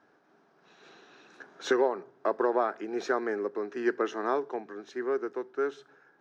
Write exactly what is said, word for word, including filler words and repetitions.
Segon, aprovar inicialment la plantilla personal comprensiva de totes